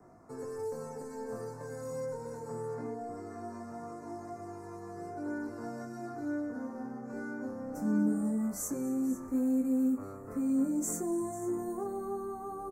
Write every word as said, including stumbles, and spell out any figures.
Mercy, pity, peace, and love.